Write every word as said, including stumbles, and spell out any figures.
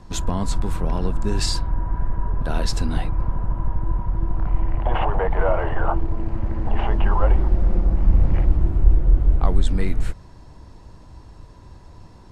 responsible for all of this dies tonight. If we make it out of here, you think you're ready? I was made for